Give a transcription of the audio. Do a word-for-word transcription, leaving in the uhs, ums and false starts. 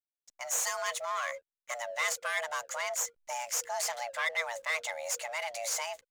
and so much more. And the best part about Quince, they exclusively partner with factories committed to safe,